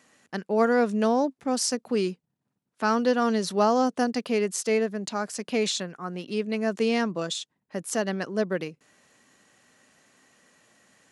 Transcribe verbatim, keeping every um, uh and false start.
an order of non prosequi, founded on his well-authenticated state of intoxication on the evening of the ambush, had set him at liberty.